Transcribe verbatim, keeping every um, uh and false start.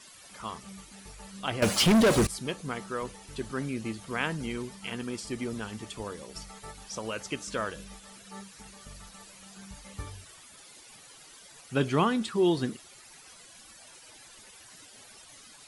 dot com. I have teamed up with Smith Micro to bring you these brand new Anime Studio nine tutorials. So let's get started. The drawing tools in